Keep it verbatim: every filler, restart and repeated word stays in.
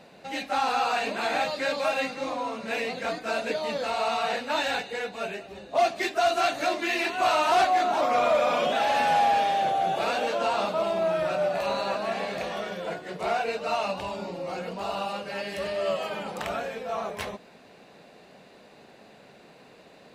किताए ना अकबर को नहीं कत्ल किताए ना अकबर को ओ किता जख्मी पाक पुराने अकबर दा उमर माने अकबर दा उमर माने